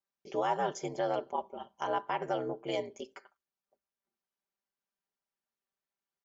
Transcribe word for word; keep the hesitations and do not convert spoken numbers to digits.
Situada al centre del poble, a la part del nucli antic.